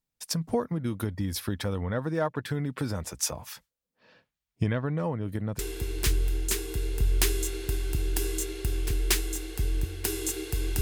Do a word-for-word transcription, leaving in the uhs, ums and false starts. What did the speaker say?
It's important we do good deeds for each other whenever the opportunity presents itself. You never know when you'll get another...